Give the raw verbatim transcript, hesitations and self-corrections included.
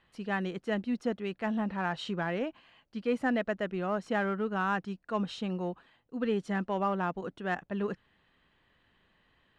ဒီကနေအကြံပြုချက်တွေကန့်လန့်ထားတာရှိပါတယ်ဒီကိစ္စနဲ့ပတ်သက်ပြီးတော့ဆရာတော်တို့ကဒီကော်မရှင်ကိုဥပဒေချမ်းပေါ်ပေါက်လာဖို့အတွက်ဘယ်လို